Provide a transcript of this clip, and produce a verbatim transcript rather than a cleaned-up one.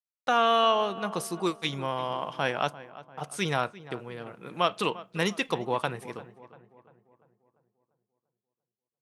た、なんかすごい今、はい、あ熱いなって思いながら、まあ、ちょっと何言ってるか僕分かんないですけど。